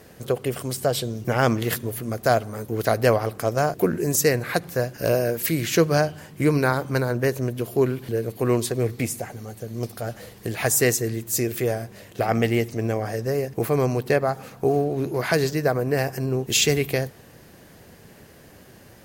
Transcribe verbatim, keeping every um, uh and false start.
توقيف خمسة عشر عام اللي يخدموا في المطار وتعداوا على القضاء. كل إنسان حتى فيه شبهة يمنع منعا باتا من الدخول، نقولوا نسميه البيست احنا معناتها المنطقة الحساسة اللي تصير فيها العمليات من النوع هذايا، وفما متابعة. وحاجة جديدة عملناها أنه الشركة